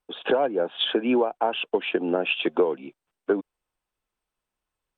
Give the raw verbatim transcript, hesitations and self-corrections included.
Australia strzeliła aż osiemnaście goli.